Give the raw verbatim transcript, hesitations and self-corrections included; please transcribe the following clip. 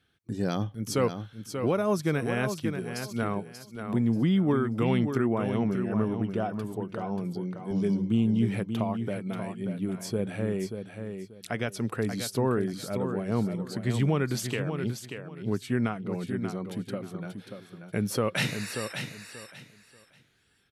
Yeah. And so, yeah. And so what I was going to so ask you ask now, now, when we were when going we were through Wyoming, through I remember Wyoming, we got to Fort Collins, and, and then me and you had talked that night, and you had said, hey, I got some crazy stories out of Wyoming. Because you wanted to scare me, which you're not going to because I'm too tough for that. And so, and so,